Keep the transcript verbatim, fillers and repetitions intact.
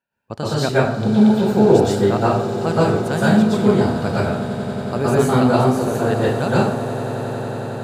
私がもともとフォローしていたある在日コリアンの方が安倍さんが暗殺されてラブ